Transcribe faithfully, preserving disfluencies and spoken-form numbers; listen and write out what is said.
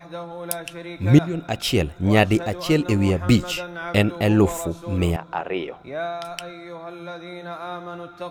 Million achiel nyadi achiel e wi abich en elufu mia ariyo.